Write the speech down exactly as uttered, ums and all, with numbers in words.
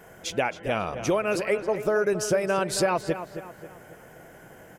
dot com. Join us April third in Saint Anne, South.